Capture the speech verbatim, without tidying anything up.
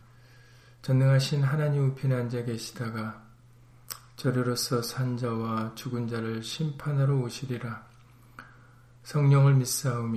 전능하신 하나님 우편에 앉아 계시다가 저리로서 산 자와 죽은 자를 심판하러 오시리라. 성령을 믿사오니